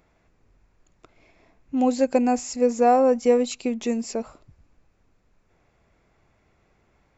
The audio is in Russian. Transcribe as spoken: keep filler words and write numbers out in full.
музыка нас связала девочки в джинсах